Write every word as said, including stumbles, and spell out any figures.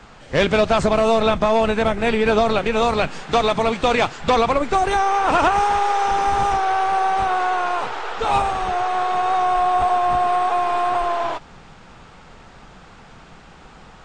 El pelotazo para Dorlan, Pavone de Magnelli, viene Dorlan, viene Dorlan, Dorlan por la victoria, Dorlan por la victoria. ¡Gol!